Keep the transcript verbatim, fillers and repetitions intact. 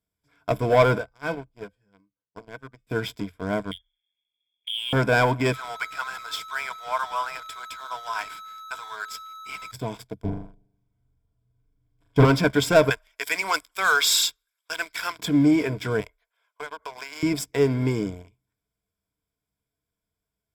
of the water that I will give him will never be thirsty forever. The water that I will give him will become him a spring of water welling up to eternal life. In other words, inexhaustible. John chapter seven, if anyone thirsts, let him come to me and drink. Whoever believes in me,